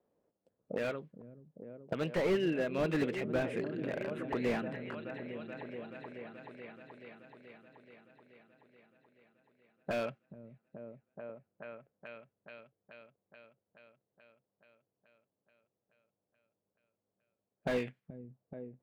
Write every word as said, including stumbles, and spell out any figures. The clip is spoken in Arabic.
يا رب يا رب. طب انت ايه المواد اللي بتحبها في في الكليه عندك؟ اه اه اه اه اه اه اه اه اه اه اه ايوه ايوه ايوه